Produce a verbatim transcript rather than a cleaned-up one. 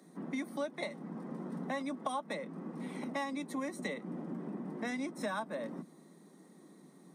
You flip it, and you pop it, and you twist it, and you tap it.